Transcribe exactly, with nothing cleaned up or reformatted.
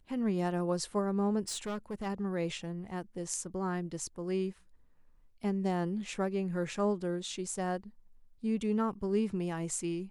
Henrietta was for a moment struck with admiration at this sublime disbelief, and then, shrugging her shoulders, she said, "You do not believe me, I see.